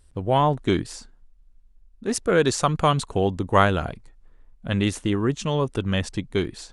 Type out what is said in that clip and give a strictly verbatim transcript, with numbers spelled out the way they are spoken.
The wild goose. This bird is sometimes called the greylag, and is the original of the domestic goose.